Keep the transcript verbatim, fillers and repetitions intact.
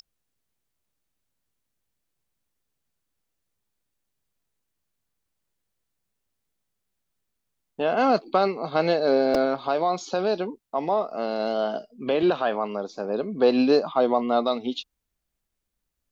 Ya evet, ben hani e, hayvan severim ama e, belli hayvanları severim. Belli hayvanlardan hiç